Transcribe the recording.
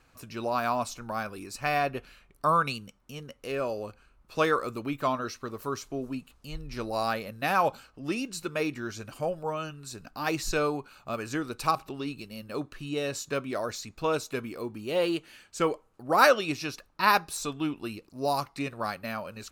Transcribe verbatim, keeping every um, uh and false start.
of July, Austin Riley has had, earning N L Player of the Week honors for the first full week in July, and now leads the majors in home runs and I S O, um, as they're the top of the league in, in O P S, W R C plus, W O B A. So Riley is just absolutely locked in right now and is